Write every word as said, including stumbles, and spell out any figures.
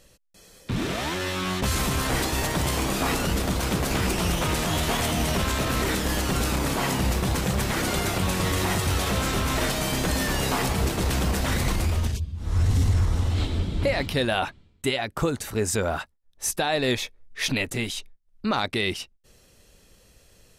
Hairkiller, der Kultfriseur. Stylisch, schnittig, mag ich.